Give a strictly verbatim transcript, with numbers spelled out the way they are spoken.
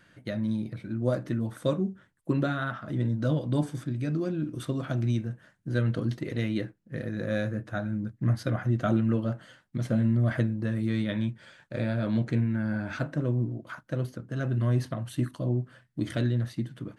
يعني الوقت اللي وفره يكون بقى يعني ده ضافه في الجدول قصاده حاجة جديدة، زي ما انت قلت قراية، آه، تعلم مثلا واحد يتعلم لغة، مثلا واحد ي- يعني آه، ممكن آه، حتى لو حتى لو استبدلها بان هو يسمع موسيقى و- ويخلي نفسيته تبقى